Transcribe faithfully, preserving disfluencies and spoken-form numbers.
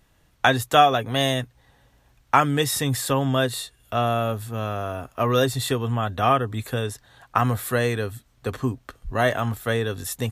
I just thought, like, man, I'm missing so much of uh, a relationship with my daughter because I'm afraid of the poop, right? I'm afraid of the stink